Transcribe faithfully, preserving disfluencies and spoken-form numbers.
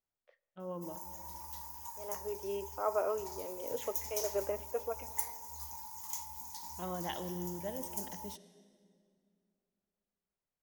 آه والله. يا لهوي! دي صعبة أوي، يعني مش متخيلة بجد إن في طفلة كده. آه لأ، والمدرس كان قافشها.